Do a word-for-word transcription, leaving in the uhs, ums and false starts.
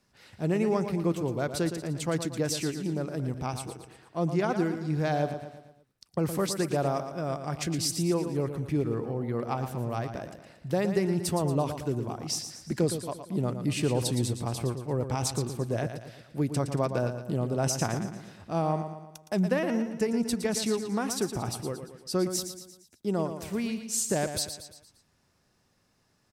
And anyone can go to a website and try to guess your email and your password. On the other, you have, well, first they gotta uh, actually steal your computer or your iPhone or iPad. Then they need to unlock the device because, uh, you know, you should also use a password or a passcode for that. We talked about that, you know, the last time. Um, and then they need to guess your master password. So it's, you know, three steps